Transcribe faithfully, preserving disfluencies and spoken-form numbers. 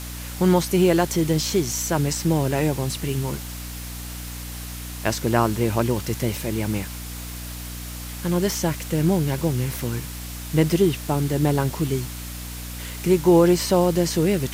Hon måste hela tiden kisa med smala ögonspringor. Jag skulle aldrig ha låtit dig följa med. Han hade sagt det många gånger förr, med drypande melankoli. Grigori sa det så övertygande.